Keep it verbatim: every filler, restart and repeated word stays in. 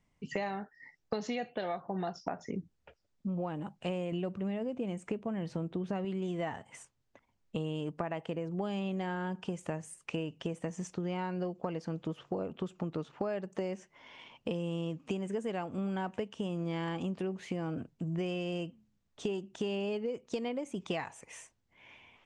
y sea, consiga trabajo más fácil. Bueno, eh, lo primero que tienes que poner son tus habilidades. Eh, para qué eres buena, qué estás, qué, qué estás estudiando, cuáles son tus, tus puntos fuertes. Eh, tienes que hacer una pequeña introducción de qué, qué eres, quién eres y qué haces.